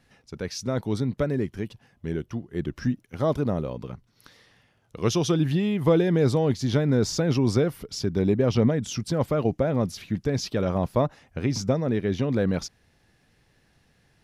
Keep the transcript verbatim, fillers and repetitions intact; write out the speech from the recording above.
Cet accident a causé une panne électrique, mais le tout est depuis rentré dans l'ordre. Ressources Olivier, volet Maison Oxygène Saint-Joseph, c'est de l'hébergement et du soutien offert aux pères en difficulté ainsi qu'à leurs enfants résidant dans les régions de la M R C.